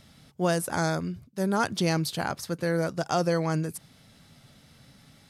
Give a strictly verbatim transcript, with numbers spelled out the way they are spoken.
was um they're not jam straps, but they're the, the other one that's